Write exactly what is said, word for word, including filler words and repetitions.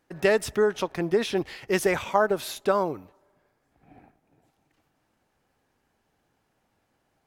A dead spiritual condition is a heart of stone.